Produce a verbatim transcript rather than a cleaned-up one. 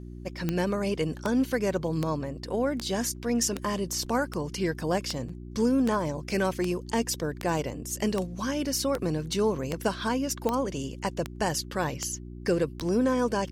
that commemorate an unforgettable moment or just bring some added sparkle to your collection, Blue Nile can offer you expert guidance and a wide assortment of jewelry of the highest quality at the best price. Go to Blue Nile dot